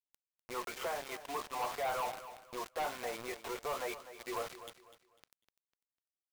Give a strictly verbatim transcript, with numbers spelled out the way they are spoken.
Nie ubliżałem je smutną ofiarą nieustannej, niestrudzonej miłości.